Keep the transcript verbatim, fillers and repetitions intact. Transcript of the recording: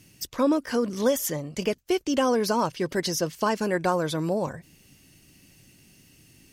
Use promo code LISTEN to get fifty dollars off your purchase of five hundred dollars or more.